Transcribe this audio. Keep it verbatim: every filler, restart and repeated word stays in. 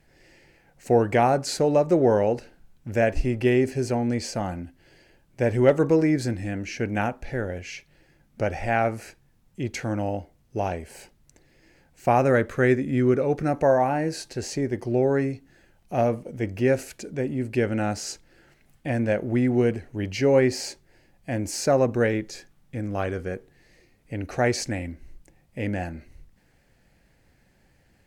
For God so loved the world that he gave his only Son, that whoever believes in him should not perish, but have eternal life. Father, I pray that you would open up our eyes to see the glory of the gift that you've given us, and that we would rejoice and celebrate in light of it. In Christ's name, amen.